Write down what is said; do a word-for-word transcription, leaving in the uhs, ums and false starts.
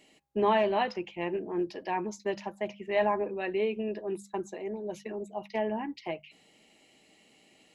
neue Leute kennen. Und da mussten wir tatsächlich sehr lange überlegen, uns dran zu erinnern, dass wir uns auf der LearnTech